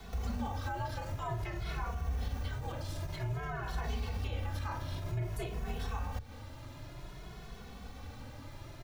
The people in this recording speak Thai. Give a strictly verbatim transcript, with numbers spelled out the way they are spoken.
คุณหมอคะแล้วขั้นตอนการทำทั้งหมดทั้งหน้าค่ะในแพ็กเกจนะคะมันเจ็บไหมคะ